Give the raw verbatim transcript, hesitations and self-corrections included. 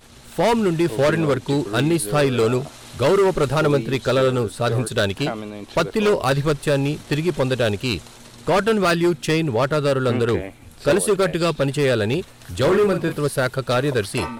form నుండి foreign వరకు అన్ని స్థాయిల్లోనూ గౌరవ ప్రధానమంత్రి కలలను సాధించడానికి, పత్తిలో ఆధిపత్యాన్ని తిరిగి పొందడానికి కాటన్ వాల్యూ చైన్ వాటాదారులందరూ కలిసికట్టుగా పనిచేయాలని జౌళి మంత్రిత్వ శాఖ కార్యదర్శి